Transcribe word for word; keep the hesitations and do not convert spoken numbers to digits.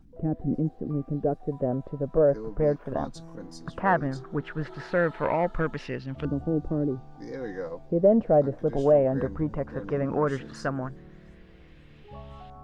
Captain instantly conducted them to the berth prepared for them, a cabin which was to serve for all purposes and for the whole party. There we go. He then tried to slip away under pretext of giving orders to someone.